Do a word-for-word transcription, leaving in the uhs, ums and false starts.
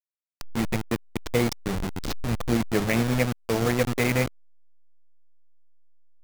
using this case to include uranium thorium dating.